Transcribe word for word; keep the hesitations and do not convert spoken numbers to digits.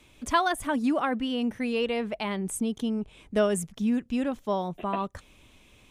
Tell us how you are being creative and sneaking those be- beautiful fall